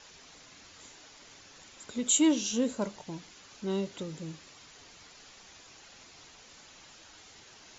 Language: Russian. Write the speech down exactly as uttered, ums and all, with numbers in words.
включи жихарку на ютубе